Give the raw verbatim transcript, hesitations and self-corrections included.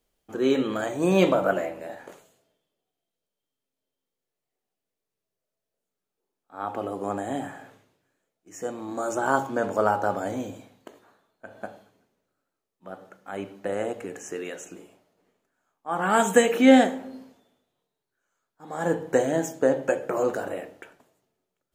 नहीं बदलेंगे। आप लोगों ने इसे मजाक में बोला था भाई, but I take it seriously. और आज देखिए हमारे देश पे पेट्रोल का रेट